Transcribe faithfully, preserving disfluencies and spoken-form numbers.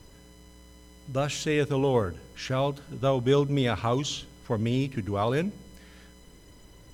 Thus saith the Lord, shalt thou build me a house for me to dwell in?